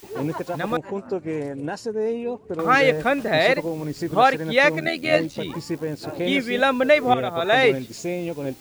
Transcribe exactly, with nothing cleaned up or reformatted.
En este trabajo conjunto que nace de ellos, pero nosotros como municipio participe en su génesis, con el diseño, con el